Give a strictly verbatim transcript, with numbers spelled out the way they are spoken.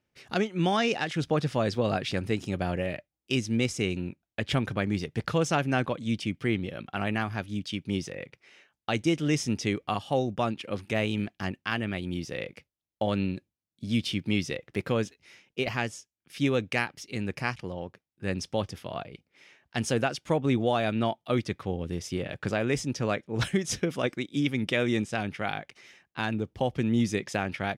I mean, my actual Spotify as well, actually, I'm thinking about it, is missing a chunk of my music because I've now got YouTube Premium and I now have YouTube Music. I did listen to a whole bunch of game and anime music on YouTube Music because it has fewer gaps in the catalog than Spotify. And so that's probably why I'm not Otacore this year, because I listened to like loads of like the Evangelion soundtrack and the Pop and Music soundtrack